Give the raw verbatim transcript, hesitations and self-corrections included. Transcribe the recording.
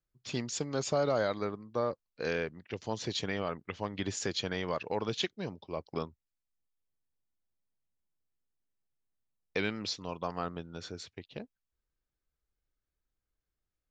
Teams'in vesaire ayarlarında e, mikrofon seçeneği var. Mikrofon giriş seçeneği var. Orada çıkmıyor mu kulaklığın? Emin misin oradan vermediğine sesi peki?